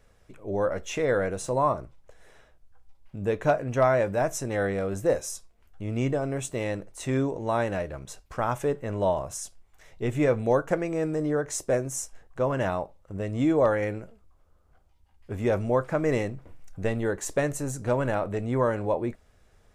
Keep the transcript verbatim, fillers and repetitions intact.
or a chair at a salon. The cut and dry of that scenario is this. You need to understand two line items, profit and loss. If you have more coming in than your expense going out, then you are in, if you have more coming in than your expenses going out, then you are in what we